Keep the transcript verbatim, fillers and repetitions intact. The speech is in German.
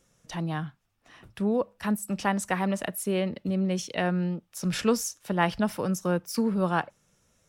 Tanja, du kannst ein kleines Geheimnis erzählen, nämlich ähm, zum Schluss vielleicht noch für unsere Zuhörer.